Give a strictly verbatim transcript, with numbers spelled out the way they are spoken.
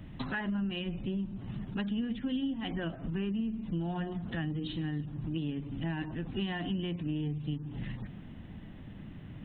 I am a M A S D, but usually has a very small transitional V S, uh, inlet V S D.